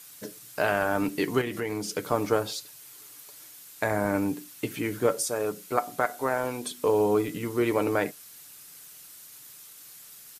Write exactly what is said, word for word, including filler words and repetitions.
um, it really brings a contrast. And if you've got, say, a black background, or you really want to make